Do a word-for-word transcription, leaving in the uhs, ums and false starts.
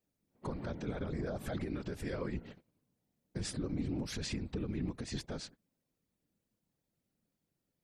contarte la realidad. Alguien nos decía hoy, es lo mismo, se siente lo mismo que si estás